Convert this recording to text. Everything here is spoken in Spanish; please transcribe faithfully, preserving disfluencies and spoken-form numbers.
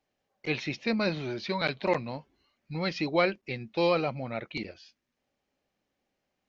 El sistema de sucesión al trono no es igual en todas las monarquías.